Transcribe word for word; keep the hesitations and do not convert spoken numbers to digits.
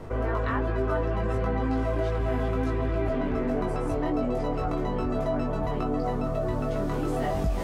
Now add the contents in the finished version to the container and suspend it to calculate the part of height. To reset again,